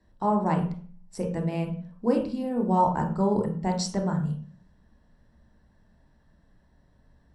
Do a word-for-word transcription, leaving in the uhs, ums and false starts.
"All right," said the man. "Wait here while I go and fetch the money."